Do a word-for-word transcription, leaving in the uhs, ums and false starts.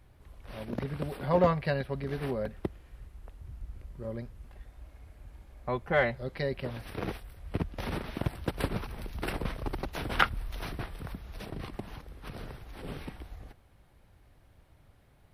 Uh, we'll give you the, hold on, Kenneth, we'll give you the word. Rolling. Okay. Okay, Kenneth.